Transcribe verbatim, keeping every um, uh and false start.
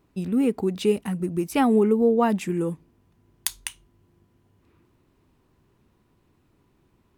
Ìlú Èkó jẹ́ agbègbè tí àwọn olówó wà jùlọ.